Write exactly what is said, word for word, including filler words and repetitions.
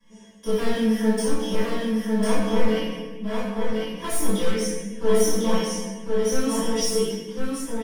Departing for Tokyo, departing for not boarding, not boarding. Passengers, passengers, please have your seat, please.